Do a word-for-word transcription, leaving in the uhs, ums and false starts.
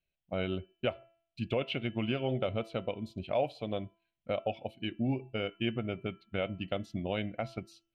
Weil ja, die deutsche Regulierung, da hört es ja bei uns nicht auf, sondern äh, auch auf E U-Ebene wird, werden die ganzen neuen Assets